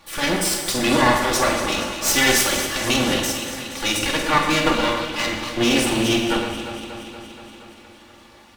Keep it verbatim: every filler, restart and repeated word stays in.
Friends, to new authors like me, seriously, I mean this, please get a copy of the book and please leave the